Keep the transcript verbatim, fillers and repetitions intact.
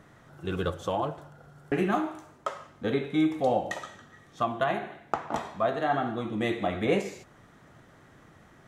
a little bit of salt. Ready now? Let it keep for some time. By the time I'm going to make my base.